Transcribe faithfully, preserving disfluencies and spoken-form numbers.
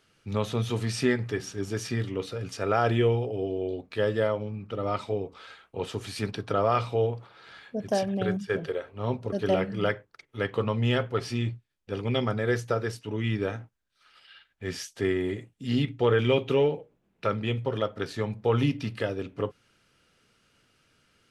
no son suficientes, es decir, los, el salario o que haya un trabajo o suficiente trabajo, etcétera, Totalmente, etcétera, ¿no? Porque la, totalmente. la, la economía, pues sí, de alguna manera está destruida, este, y por el otro, también por la presión política del propio